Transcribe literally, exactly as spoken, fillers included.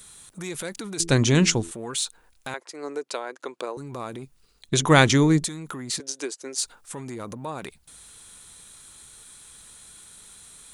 The effect of this tangential force, acting on the tide-compelling body, is gradually to increase its distance from the other body.